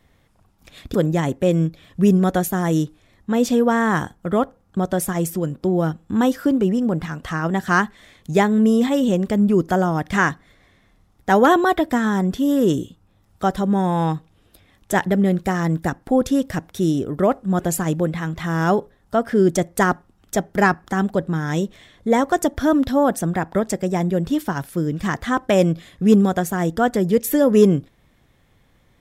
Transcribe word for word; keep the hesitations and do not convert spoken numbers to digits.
ส่วนใหญ่เป็นวินมอเตอร์ไซค์ไม่ใช่ว่ารถมอเตอร์ไซค์ส่วนตัวไม่ขึ้นไปวิ่งบนทางเท้านะคะยังมีให้เห็นกันอยู่ตลอดค่ะแต่ว่ามาตรการที่กทม.จะดำเนินการกับผู้ที่ขับขี่รถมอเตอร์ไซค์บนทางเท้าก็คือจะจับจะปรับตามกฎหมายแล้วก็จะเพิ่มโทษสำหรับรถจักรยานยนต์ที่ฝ่าฝืนค่ะถ้าเป็นวินมอเตอร์ไซค์ก็จะยึดเสื้อวิน